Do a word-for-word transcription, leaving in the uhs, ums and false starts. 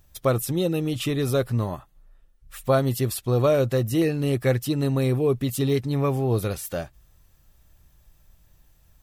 спортсменами через окно. В памяти всплывают отдельные картины моего пятилетнего возраста.